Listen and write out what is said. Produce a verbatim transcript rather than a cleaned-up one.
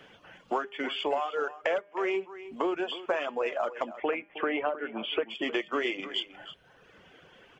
were to slaughter every Buddhist family a complete three hundred sixty degrees,